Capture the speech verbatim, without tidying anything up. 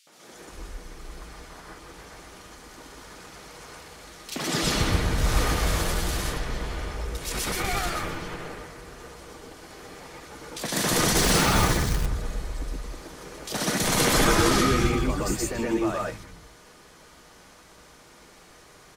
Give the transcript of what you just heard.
Standing by.